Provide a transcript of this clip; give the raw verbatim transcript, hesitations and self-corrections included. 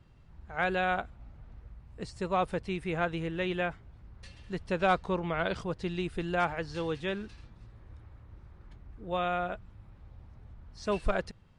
على استضافتي في هذه الليلة للتذاكر مع إخوة لي في الله عز وجل. وسوف أتكلم